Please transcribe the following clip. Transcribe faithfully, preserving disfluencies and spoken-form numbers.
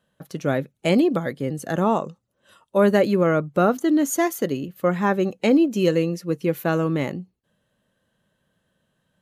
have to drive any bargains at all, or that you are above the necessity for having any dealings with your fellow men.